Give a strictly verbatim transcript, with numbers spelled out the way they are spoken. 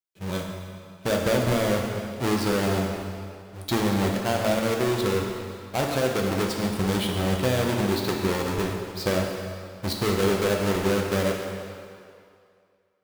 Uh, yeah, Bevmo is uh, doing like online orders, or I tried them to get some information. I'm like, yeah, we can just take the order. So it's cool that they have a little bit of that.